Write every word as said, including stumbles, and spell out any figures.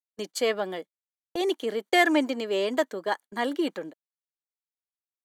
നിക്ഷേപങ്ങൾ എനിക്ക് റിട്ടയർമെൻറിന് വേണ്ട തുക നൽകിയിട്ടുണ്ട്.